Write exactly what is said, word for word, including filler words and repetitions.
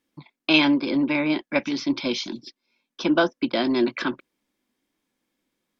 and invariant representations can both be done in a comp